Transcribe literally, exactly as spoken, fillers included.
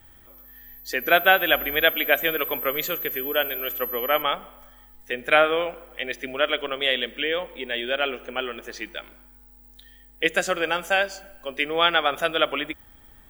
Se trata de la primera aplicación de los compromisos que figuran en nuestro programa, centrado en estimular la economía y el empleo y en ayudar a los que más lo necesitan. Estas ordenanzas continúan avanzando en la política